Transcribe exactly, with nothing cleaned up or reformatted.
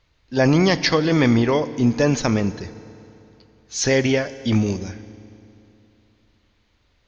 La niña Chole me miró intensamente, seria y muda.